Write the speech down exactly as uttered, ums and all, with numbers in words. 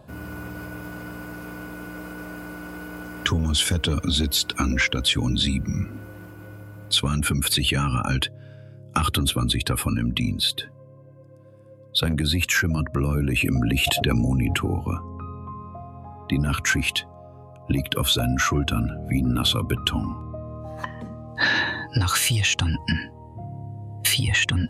Thomas Vetter sitzt an Station sieben. zweiundfünfzig Jahre alt, achtundzwanzig davon im Dienst. Sein Gesicht schimmert bläulich im Licht der Monitore. Die Nachtschicht liegt auf seinen Schultern wie nasser Beton. Noch vier Stunden. Vier Stunden.